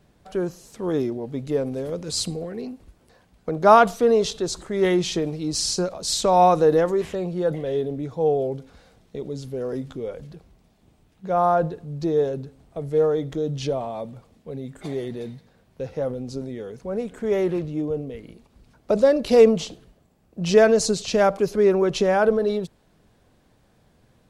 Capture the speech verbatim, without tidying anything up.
Chapter three, we'll begin there this morning. When God finished His creation, He saw that everything He had made, and behold, it was very good. God did a very good job when He created the heavens and the earth, when He created you and me. But then came Genesis chapter three, in which Adam and Eve